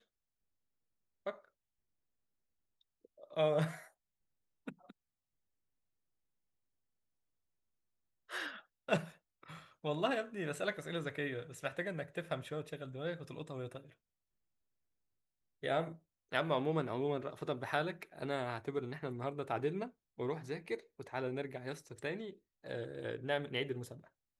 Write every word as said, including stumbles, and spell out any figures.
فك. اه. والله يا ابني بسألك أسئلة ذكية، بس محتاجة إنك تفهم شوية وتشغل دماغك وتلقطها وهي طايرة. يا عم، يا عم عموما عموما رأفة بحالك، أنا هعتبر إن إحنا النهاردة تعادلنا، وروح ذاكر وتعالى نرجع يا اسطى تاني، آه نعمل نعيد المسابقة.